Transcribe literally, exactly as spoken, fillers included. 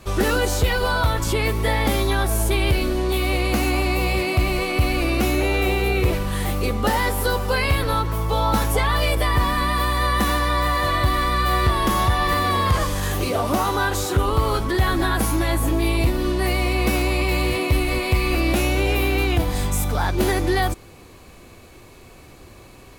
Плющі очі день осінній, і без зупинок потяг йде, його маршрут для нас незмінний, складний для